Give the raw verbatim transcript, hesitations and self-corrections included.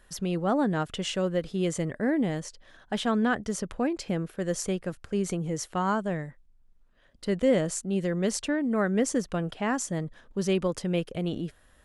me well enough to show that he is in earnest, I shall not disappoint him for the sake of pleasing his father." To this neither Mister nor Missus Boncassen was able to make any